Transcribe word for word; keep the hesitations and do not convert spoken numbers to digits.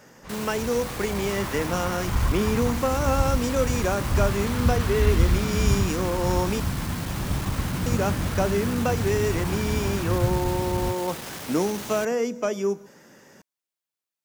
Mai no primer de mai, mirum fa mirorira cadum vai bere mio, mi ira cadum vai bere mio, non farei paiup.